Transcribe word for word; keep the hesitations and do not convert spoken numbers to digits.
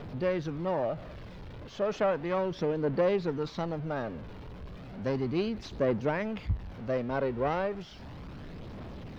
days of Noah, so shall it be also in the days of the Son of Man. They did eat, they drank, they married wives,